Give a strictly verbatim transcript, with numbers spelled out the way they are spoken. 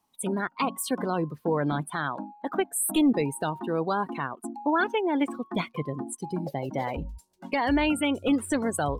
that extra glow before a night out, a quick skin boost after a workout, or adding a little decadence to duvet day. Get amazing instant results